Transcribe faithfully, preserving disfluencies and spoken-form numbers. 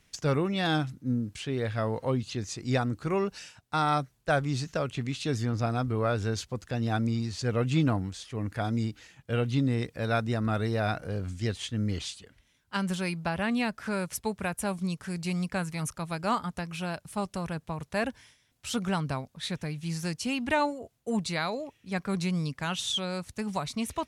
Z Torunia przyjechał ojciec Jan Król, a ta wizyta oczywiście związana była ze spotkaniami z rodziną, z członkami rodziny Radia Maryja w Wiecznym Mieście. Andrzej Baraniak, współpracownik Dziennika Związkowego, a także fotoreporter, przyglądał się tej wizycie i brał udział jako dziennikarz w tych właśnie spotkaniach.